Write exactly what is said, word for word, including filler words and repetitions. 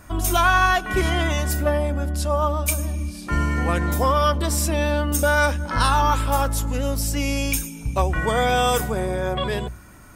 Like kids play with toys. One warm December, our hearts will see a world where men